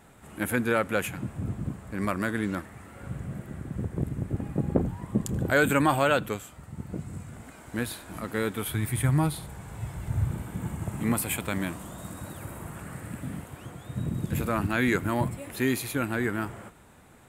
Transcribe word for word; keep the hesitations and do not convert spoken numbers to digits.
enfrente de la playa. El mar, mirá qué lindo. Hay otros más baratos. ¿Ves? Acá hay otros edificios más. Y más allá también. Allá están los navíos, mirá. Sí, sí, sí, los navíos, mirá.